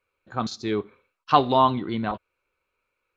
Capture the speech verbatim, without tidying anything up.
it comes to how long your email